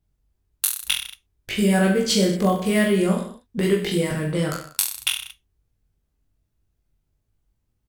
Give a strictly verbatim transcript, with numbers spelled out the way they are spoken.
Pyerabicel pok ki aryo bedo pyera dek.